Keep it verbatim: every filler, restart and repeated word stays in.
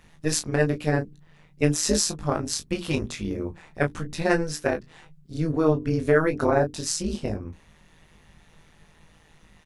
This mendicant insists upon speaking to you and pretends that you will be very glad to see him.